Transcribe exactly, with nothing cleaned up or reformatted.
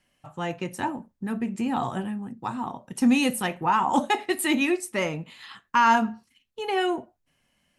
like it's, oh, no big deal. And I'm like, wow. To me, it's like, wow, it's a huge thing. Um, you know,